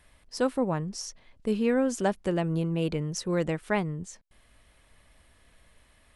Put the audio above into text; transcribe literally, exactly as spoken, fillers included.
So for once, the heroes left the Lemnian maidens who were their friends.